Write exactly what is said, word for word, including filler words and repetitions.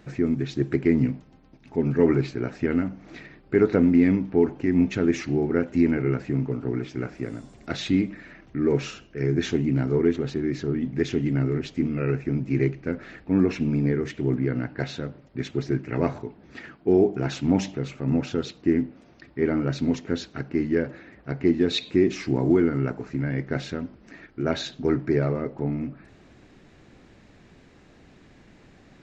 desde pequeño con Robles de la Ciana, pero también porque mucha de su obra tiene relación con Robles de la Ciana. Así, los eh, desollinadores, la serie de desollinadores tiene una relación directa con los mineros que volvían a casa después del trabajo, o las moscas famosas, que eran las moscas aquella, aquellas que su abuela en la cocina de casa las golpeaba con